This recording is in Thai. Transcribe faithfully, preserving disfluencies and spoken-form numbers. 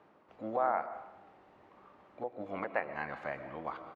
กูว่าว่ากูคงไม่แต่งงานกับแฟนมึงแล้ววะ